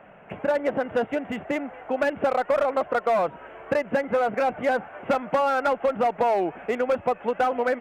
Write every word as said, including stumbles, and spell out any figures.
Estranya sensació, insistim, comença a recórrer el nostre cos. tretze anys de desgràcies se'n poden anar al fons del pou i només pot flotar el moment